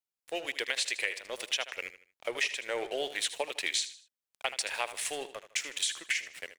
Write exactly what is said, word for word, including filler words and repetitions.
Before we domesticate another chaplain, I wish to know all his qualities, and to have a full and true description of him.